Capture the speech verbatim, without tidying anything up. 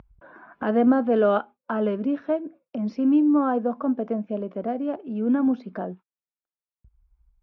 Además de los alebrijes, en sí mismos hay dos competencias literarias y una musical.